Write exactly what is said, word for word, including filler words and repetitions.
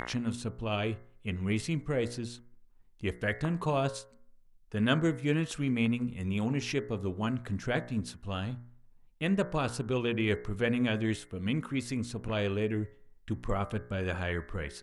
of supply in raising prices, the effect on cost, the number of units remaining in the ownership of the one contracting supply, and the possibility of preventing others from increasing supply later to profit by the higher prices.